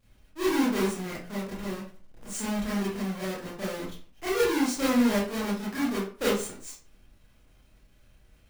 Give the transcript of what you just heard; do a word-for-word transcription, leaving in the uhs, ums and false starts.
Even facing it practically, at the same time becoming right at the page. And then you stand there like one of the Google faces.